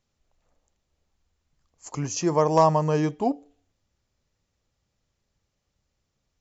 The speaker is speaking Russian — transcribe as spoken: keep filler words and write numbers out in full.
включи варлама на ютуб